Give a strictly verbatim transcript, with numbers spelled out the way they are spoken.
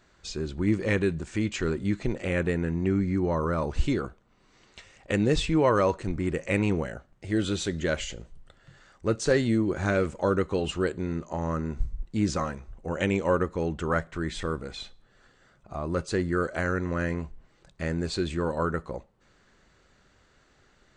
is we've added the feature that you can add in a new U R L here. And this U R L can be to anywhere. Here's a suggestion. Let's say you have articles written on eZine or any article directory service. Uh, let's say you're Aaron Wang and this is your article.